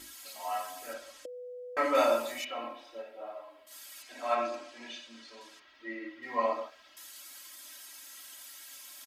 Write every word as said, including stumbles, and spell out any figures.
Yeah. I remember Duchamp said um, an art isn't finished until the viewer